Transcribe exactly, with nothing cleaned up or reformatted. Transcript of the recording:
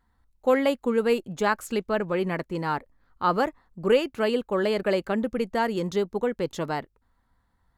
கொள்ளைக் குழுவை jack slipper வழிநடத்தினார், அவர் great ரயில் கொள்ளையர்களைக் கண்டுபிடித்தார் என்று புகழ் பெற்றவர்.